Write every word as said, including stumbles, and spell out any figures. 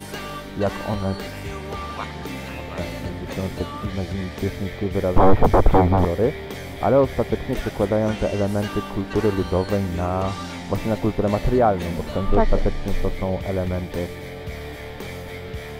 jak one te imaginistycznie wyrażają się poprzez wzory, ale ostatecznie przekładają te elementy kultury ludowej na właśnie na kulturę materialną, bo w końcu tak ostatecznie to są elementy